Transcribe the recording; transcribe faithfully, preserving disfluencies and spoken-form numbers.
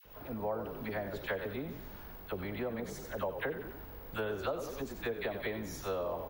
involved behind the strategy. So Video Mix adopted the results which their campaigns uh,